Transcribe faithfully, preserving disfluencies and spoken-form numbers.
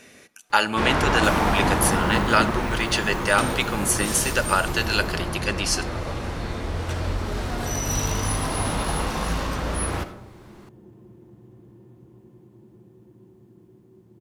Al momento della pubblicazione, l'album ricevette ampi consensi da parte della critica di settore.